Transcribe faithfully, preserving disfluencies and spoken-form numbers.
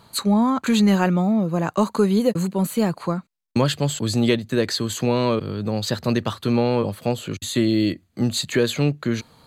soins. Plus généralement, euh, voilà, hors Covid, vous pensez à quoi ? Moi, je pense aux inégalités d'accès aux soins euh, dans certains départements en France. C'est une situation que je